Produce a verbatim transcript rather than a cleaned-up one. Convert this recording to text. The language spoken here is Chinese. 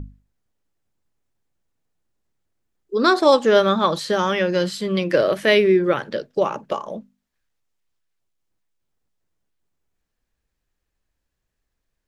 我那时候觉得蛮好吃，好像有一个是那个飞鱼软的挂包。